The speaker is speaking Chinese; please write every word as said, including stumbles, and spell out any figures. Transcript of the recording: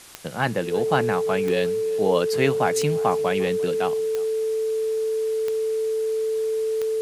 本案的硫化钠还原或催化氢化还原得到。